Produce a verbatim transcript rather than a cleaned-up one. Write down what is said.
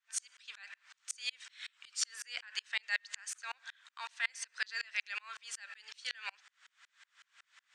privatives utilisées à des fins d'habitation. Enfin, ce projet de règlement vise à bonifier le montant